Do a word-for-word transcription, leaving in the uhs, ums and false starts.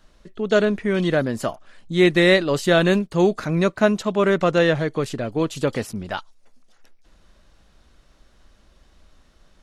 또 다른 표현이라면서 이에 대해 러시아는 더욱 강력한 처벌을 받아야 할 것이라고 지적했습니다.